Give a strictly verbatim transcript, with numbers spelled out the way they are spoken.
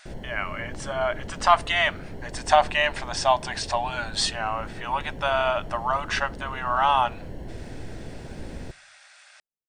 You know, it's a, it's a tough game. It's a tough game for the Celtics to lose. You know, if you look at the, the road trip that we were on,